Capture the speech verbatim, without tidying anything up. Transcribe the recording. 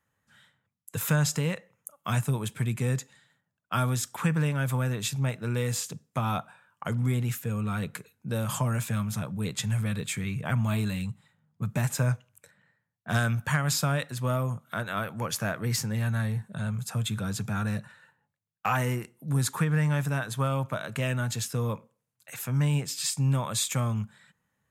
The First It, I thought was pretty good. I was quibbling over whether it should make the list, but I really feel like the horror films like Witch and Hereditary and Wailing were better. Um, Parasite as well, and I watched that recently. I know um, I told you guys about it. I was quibbling over that as well, but again, I just thought, for me, it's just not as strong.